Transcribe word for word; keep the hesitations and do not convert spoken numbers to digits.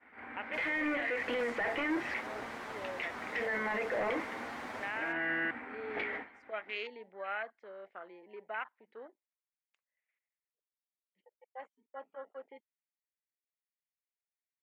ten to fifteen seconds. And then let it go. Là, les soirées, les boîtes, euh, enfin les, les bars plutôt. Je sais pas si toi de ton côté